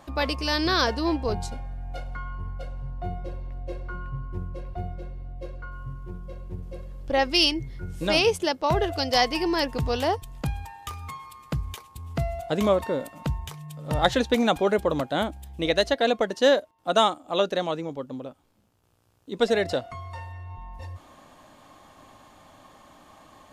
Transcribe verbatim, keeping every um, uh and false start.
படிக்கலான்னா அதுவும் போச்சு. பிரவீன், ஃபேஸ்ல பவுடர் கொஞ்சம் அதிகமா இருக்கு போல. அதிகமா இருக்கு. ஆக்சுவலி ஸ்பீக்கிங் நான் பவுடரே போட மாட்டேன். இன்னைக்கு ஏதாச்சும் கையில் பட்டுச்சு, அதான் அளவு தெரியாமல் அதிகமாக போட்டேன் போல. இப்போ சரி ஆயிடுச்சா?